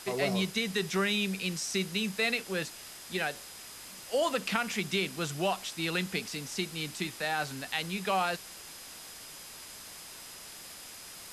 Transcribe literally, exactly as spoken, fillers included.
Oh, wow. And you did the dream in Sydney. Then it was, you know, all the country did was watch the Olympics in Sydney in two thousand, and you guys